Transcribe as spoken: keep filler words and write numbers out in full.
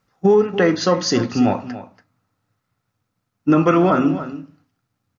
Four types of silk moth. Number one,